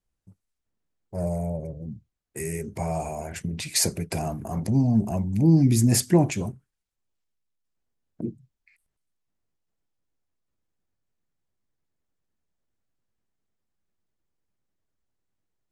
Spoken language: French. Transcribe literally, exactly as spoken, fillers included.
Euh, et bah, je me dis que ça peut être un, un bon, un bon business plan, tu vois.